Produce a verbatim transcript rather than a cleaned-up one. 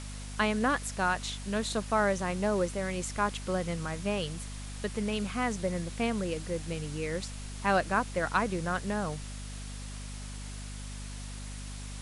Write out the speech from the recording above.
I am not Scotch, nor so far as I know is there any Scotch blood in my veins, but the name has been in the family a good many years. How it got there I do not know.